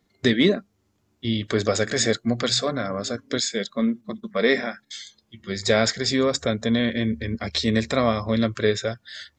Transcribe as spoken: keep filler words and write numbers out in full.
de vida. Y pues vas a crecer como persona, vas a crecer con, con tu pareja. Y pues ya has crecido bastante en, en- en- aquí en el trabajo, en la empresa.